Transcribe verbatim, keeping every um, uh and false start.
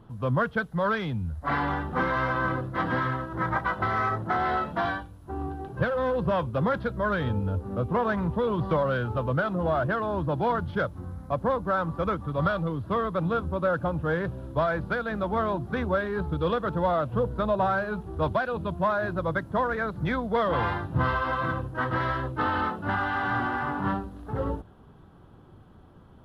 The Merchant Marine. Heroes of the Merchant Marine, the thrilling true stories of the men who are heroes aboard ship. A program salute to the men who serve and live for their country by sailing the world's seaways to deliver to our troops and allies the vital supplies of a victorious new world.